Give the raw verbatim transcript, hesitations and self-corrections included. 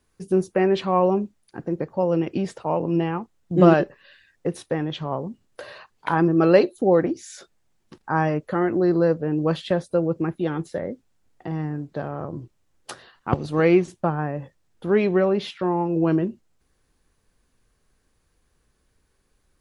in Spanish Harlem. I think they're calling it East Harlem now, but mm-hmm. it's Spanish Harlem. I'm in my late forties. I currently live in Westchester with my fiance, and um, I was raised by three really strong women.